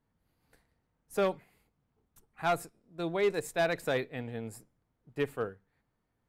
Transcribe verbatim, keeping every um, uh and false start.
So how's the way the static site engines differ